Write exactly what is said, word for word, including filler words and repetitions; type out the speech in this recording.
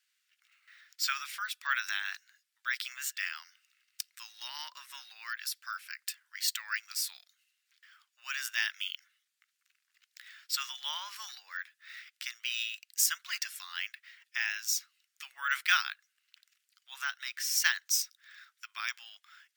So the first part of that, breaking this down, the law of the Lord is perfect, restoring the soul. What does that mean? So the law of the Lord can be simply defined as the Word of God. Well, that makes sense. The Bible